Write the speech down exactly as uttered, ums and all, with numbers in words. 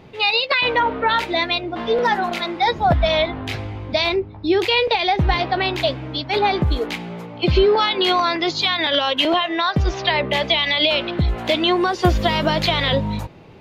any kind of problem in booking a room in this hotel, then you can tell us by commenting. We will help you. If you are new on this channel or you have not subscribed our channel yet, then you must subscribe our channel